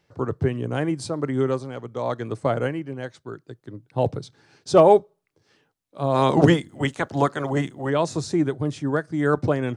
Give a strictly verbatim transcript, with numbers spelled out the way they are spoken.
expert opinion. I need somebody who doesn't have a dog in the fight. I need an expert that can help us. So uh, we, we kept looking. We, we also see that when she wrecked the airplane and